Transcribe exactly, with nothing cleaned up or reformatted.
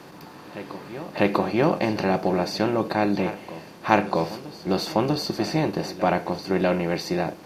recogió entre la población local de Járkov los fondos suficientes para construir la universidad.